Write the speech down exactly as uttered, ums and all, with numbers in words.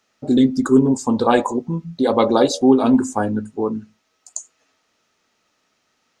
gelingt die Gründung von drei Gruppen, die aber gleichwohl angefeindet wurden.